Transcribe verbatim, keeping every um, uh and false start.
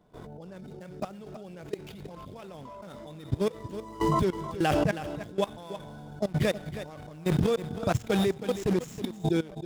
On a mis un panneau où on avait écrit en trois langues. Un en hébreu, deux la trois en grec, en hébreu, parce que l'hébreu c'est le signe de